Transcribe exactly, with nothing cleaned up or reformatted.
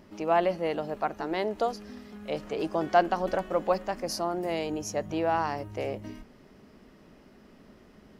festivales de los departamentos este, y con tantas otras propuestas que son de iniciativas este,